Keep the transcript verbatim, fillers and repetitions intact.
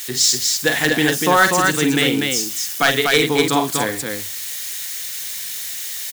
that had been authoritatively made by the able doctor.